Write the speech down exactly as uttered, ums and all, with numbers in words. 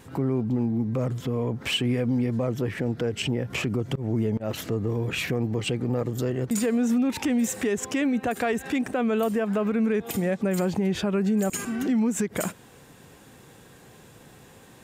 Klub bardzo przyjemnie, bardzo świątecznie przygotowuje miasto do świąt Bożego Narodzenia. Idziemy z wnuczkiem i z pieskiem i taka jest piękna melodia w dobrym rytmie. Najważniejsza rodzina i muzyka.